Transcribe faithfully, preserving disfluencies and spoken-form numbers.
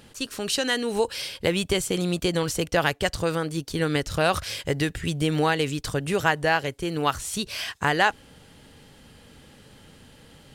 fonctionne à nouveau. La vitesse est limitée dans le secteur à quatre-vingt-dix kilomètres heure. Depuis des mois, les vitres du radar étaient noircies à la